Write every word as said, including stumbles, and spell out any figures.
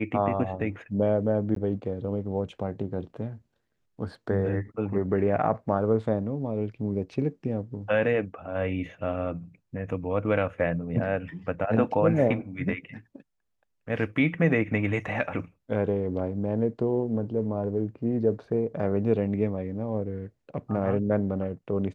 ET पे कुछ हाँ, देख मैं मैं अभी वही कह रहा हूँ, एक वॉच पार्टी करते हैं उस पे। सकते। बिल्कुल कोई बिल्कुल। बढ़िया, आप मार्वल फैन हो? मार्वल की मूवी अच्छी लगती है आपको? अरे भाई साहब, मैं तो बहुत बड़ा फैन हूँ यार, बता दो कौन सी मूवी अच्छा। देखे, मैं रिपीट में देखने के लिए तैयार हूँ। अरे भाई, मैंने तो मतलब मार्वल की जब से एवेंजर एंड गेम आई ना, और अपना हाँ। आयरन मैन बना टोनी